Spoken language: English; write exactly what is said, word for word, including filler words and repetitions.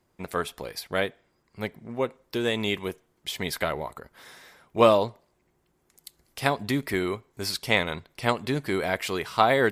in the first place, right? Like, what do they need with Shmi Skywalker? Well, Count Dooku, this is canon, Count Dooku actually hired